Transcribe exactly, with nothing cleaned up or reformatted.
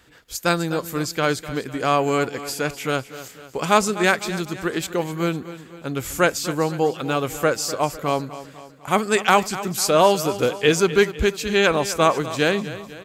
standing up for this guy who's committed the R word, et cetera. But hasn't the actions of the British government and the threats to Rumble and now the threats to Ofcom, haven't they outed themselves that there is a big picture here? And I'll start with Jay.